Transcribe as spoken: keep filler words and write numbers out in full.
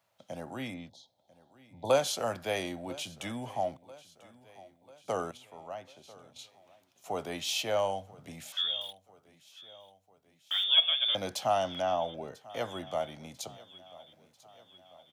And it reads, "Blessed are they which do hunger, thirst for righteousness, for they shall be filled." In a time now where everybody needs a